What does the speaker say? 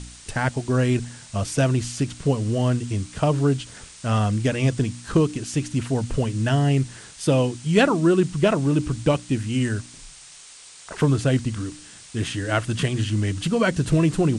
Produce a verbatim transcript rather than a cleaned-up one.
tackle grade, uh, seventy-six point one in coverage. Um, you got Anthony Cook at sixty-four point nine. So you had a really got a really productive year from the safety group this year after the changes you made. But you go back to twenty twenty-one.